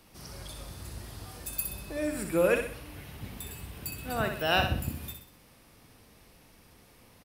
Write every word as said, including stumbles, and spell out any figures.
This is good. I like that.